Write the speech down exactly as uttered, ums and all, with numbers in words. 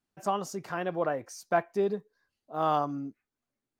That's honestly kind of what I expected. Um,